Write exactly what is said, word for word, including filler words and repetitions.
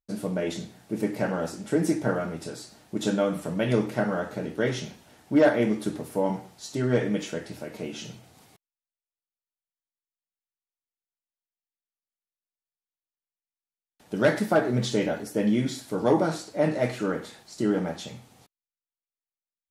information with the camera's intrinsic parameters, which are known from manual camera calibration, we are able to perform stereo image rectification. The rectified image data is then used for robust and accurate stereo matching.